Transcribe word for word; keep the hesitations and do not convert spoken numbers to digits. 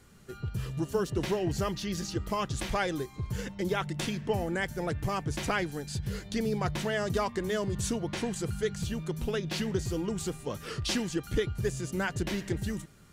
Reverse the roles, I'm Jesus, your Pontius Pilate. And y'all can keep on acting like pompous tyrants. Give me my crown, y'all can nail me to a crucifix. You could play Judas or Lucifer, choose your pick. This is not to be confused.